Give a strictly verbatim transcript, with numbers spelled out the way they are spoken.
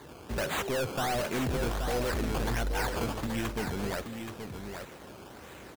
that square file into this folder, and you can have access to use them in the